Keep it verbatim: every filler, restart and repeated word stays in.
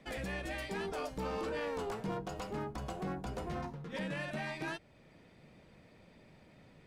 Viene regando flores. Viene regando.